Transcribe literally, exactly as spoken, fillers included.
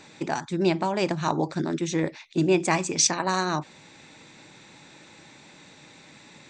的，就面包类的话，我可能就是里面加一些沙拉啊，